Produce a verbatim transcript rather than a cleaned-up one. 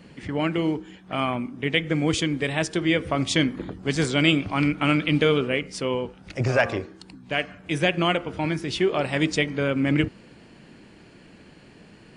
If you want to um, detect the motion, there has to be a function which is running on, on an interval, right? So exactly. Uh, that is that not a performance issue, or have you checked the memory?